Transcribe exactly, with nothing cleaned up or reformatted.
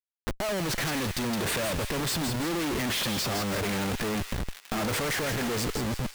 that one was kind of doomed to fail, but there were some really interesting songwriting on the tape. Uh, the first record was